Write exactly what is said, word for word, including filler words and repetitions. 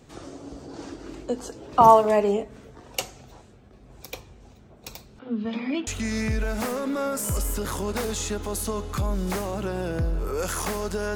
It's already very